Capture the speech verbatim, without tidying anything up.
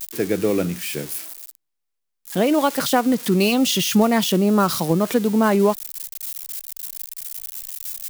הגדול אני חושב. ראינו רק עכשיו נתונים ששמונה השנים האחרונות לדוגמה היו